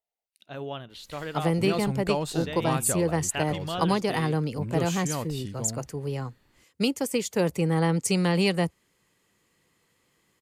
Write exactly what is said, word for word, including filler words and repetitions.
A vendégem pedig Ókovács Szilveszter, a Magyar Állami Operaház főigazgatója. Mítosz és történelem címmel hirdet